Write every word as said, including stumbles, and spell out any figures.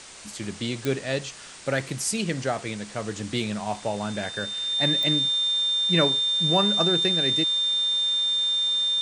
to to be a good edge, but I could see him dropping into coverage and being an off-ball linebacker. And, and you know, one other thing that I did